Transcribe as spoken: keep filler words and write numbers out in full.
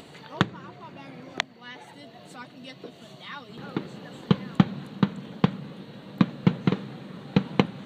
Oh, I thought back and forth blasted so I can get the finale. Oh,